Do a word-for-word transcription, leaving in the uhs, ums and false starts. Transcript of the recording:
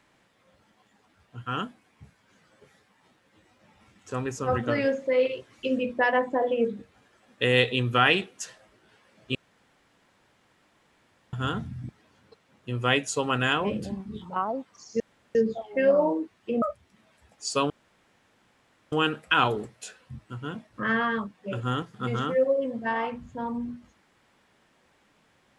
Uh-huh. Tell me some How do you say invitar a salir? Uh, invite. Uh-huh. Invite someone out. Invite. You should invite someone out. Uh-huh. Ah, okay. Uh-huh. Uh-huh. You should invite some